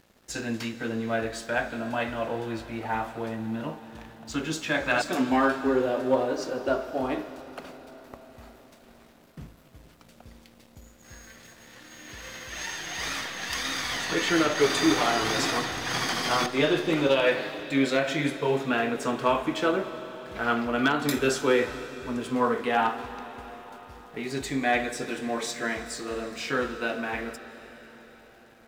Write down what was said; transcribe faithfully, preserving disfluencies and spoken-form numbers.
sit in deeper than you might expect, and it might not always be halfway in the middle. So just check that. I'm just going to mark where that was at that point. Make sure not to go too high on this one. Um, the other thing that I do is actually use both magnets on top of each other. Um, when I'm mounting it this way, when there's more of a gap, I use the two magnets so there's more strength, so that I'm sure that that magnet